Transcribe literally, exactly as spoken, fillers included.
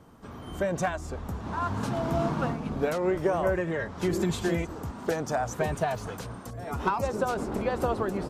Fantastic. Absolutely. There we go. We heard it here. Houston Street. Fantastic. Fantastic. Hey, how can you guys tell us, can you guys tell us where Houston